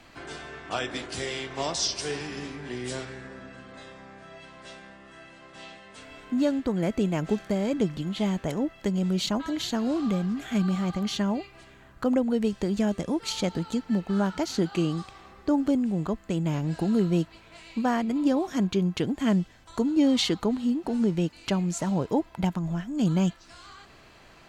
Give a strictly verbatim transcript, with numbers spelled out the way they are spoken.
I became Australian. Nhân tuần lễ tị nạn quốc tế được diễn ra tại Úc từ ngày mười sáu tháng sáu đến hai mươi hai tháng sáu. Cộng đồng người Việt tự do tại Úc sẽ tổ chức một loạt các sự kiện tôn vinh nguồn gốc tị nạn của người Việt và đánh dấu hành trình trưởng thành cũng như sự cống hiến của người Việt trong xã hội Úc đa văn hóa ngày nay.